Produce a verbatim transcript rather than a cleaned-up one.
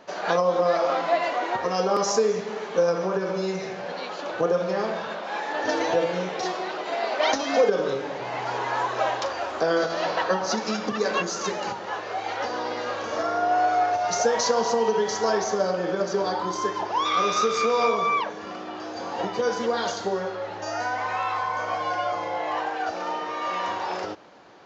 Alors, euh, on a lancé le mois dernier, mois dernier, dernier, mois dernier, euh, un petit E P acoustique. Cinq chansons de Big Slice, euh, les versions acoustiques. Alors ce soir, because you asked for it,